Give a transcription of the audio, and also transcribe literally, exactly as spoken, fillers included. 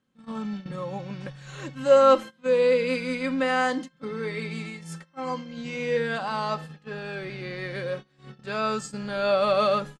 unknown. The fame and praise come year after year. Does nothing